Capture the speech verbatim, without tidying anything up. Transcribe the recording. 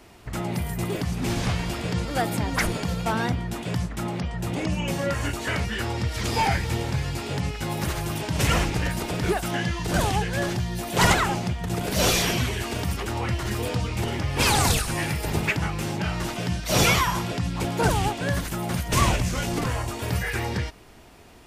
Let's have some fun. Who will emerge the champion? Fight!